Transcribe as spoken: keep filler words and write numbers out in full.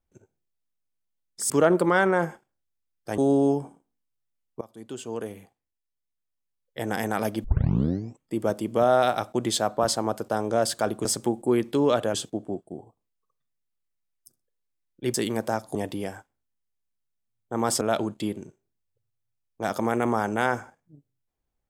Liburan kemana? Tanyaku waktu itu sore. Enak-enak lagi. Tiba-tiba aku disapa sama tetangga sekaligus sepupu itu ada sepupuku. Liburan seingat akunya dia. Nama Salahuddin. Nggak kemana-mana.